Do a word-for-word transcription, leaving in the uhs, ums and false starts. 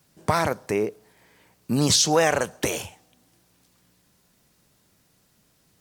parte ni suerte.